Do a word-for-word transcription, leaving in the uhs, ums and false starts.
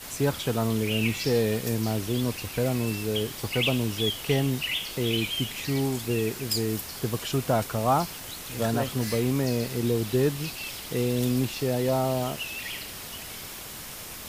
השיח שלנו למי שמאזין או צופה לנו, זה, צופה בנו, זה כן אה, תיגשו ו, ותבקשו את ההכרה, ואנחנו באים אה, לעודד אה, מי שהיה